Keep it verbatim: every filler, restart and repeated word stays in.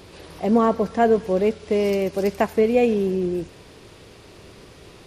hemos apostado por este, por esta feria y